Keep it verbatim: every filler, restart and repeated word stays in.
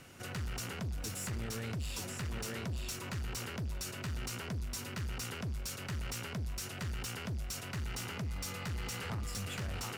It's in your reach, it's in your reach. Concentrate.